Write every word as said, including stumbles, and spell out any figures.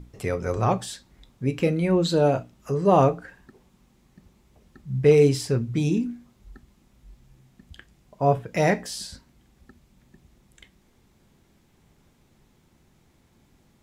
of the logs, we can use a, a log base b of x